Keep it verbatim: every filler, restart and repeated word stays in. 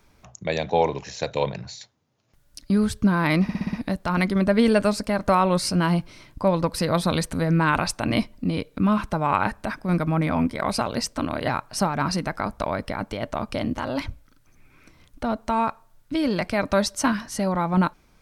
meidän koulutuksissa ja toiminnassa. Just näin, että ainakin mitä Ville tuossa kertoi alussa näihin koulutuksiin osallistuvien määrästä, niin, niin mahtavaa, että kuinka moni onkin osallistunut ja saadaan sitä kautta oikeaa tietoa kentälle. Tota, Ville, kertoisit sä seuraavana